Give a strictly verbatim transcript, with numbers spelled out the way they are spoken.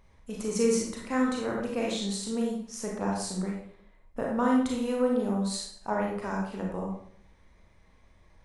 "It is easy to count your obligations to me," said Glastonbury, "but mine to you and yours are incalculable."